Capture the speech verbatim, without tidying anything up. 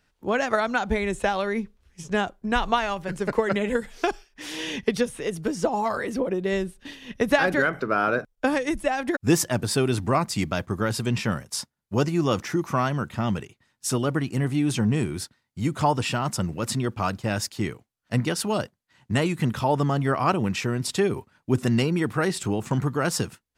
whatever. I'm not paying his salary. He's not not my offensive coordinator. It just it's bizarre, is what it is. It's after I dreamt about it. Uh, it's after. This episode is brought to you by Progressive Insurance. Whether you love true crime or comedy, celebrity interviews or news, you call the shots on what's in your podcast queue. And guess what? Now you can call them on your auto insurance too, with the Name Your Price tool from Progressive.